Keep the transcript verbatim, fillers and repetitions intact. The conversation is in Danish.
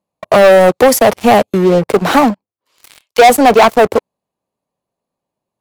og bosat her i København. Det er sådan, at jeg har fået på